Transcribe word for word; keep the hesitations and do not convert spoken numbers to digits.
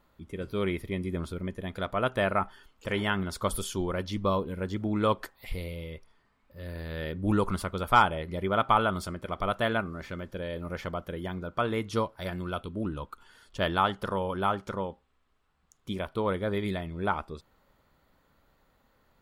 i tiratori tre and D devono saper mettere anche la palla a terra. Trae Young nascosto su Reggie, Bo- Reggie Bullock e eh, Bullock non sa cosa fare, gli arriva la palla, non sa mettere la palla a terra, non riesce a, mettere, non riesce a battere Young dal palleggio, hai annullato Bullock, cioè l'altro, l'altro tiratore che avevi l'hai annullato.